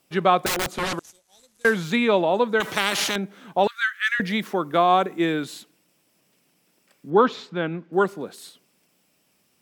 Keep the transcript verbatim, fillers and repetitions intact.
about that whatsoever. So all of their zeal, all of their passion, all of their energy for God is worse than worthless.